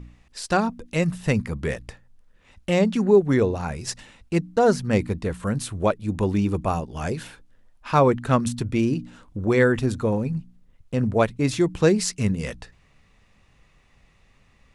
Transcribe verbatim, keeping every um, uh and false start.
Stop and think a bit, and you will realize it does make a difference what you believe about life, how it comes to be, where it is going, and what is your place in it.